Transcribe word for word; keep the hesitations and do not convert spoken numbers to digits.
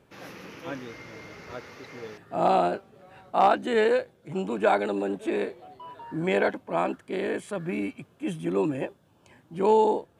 हाँ जी, आज किस आज हिंदू जागरण मंच मेरठ प्रांत के सभी इक्कीस जिलों में जो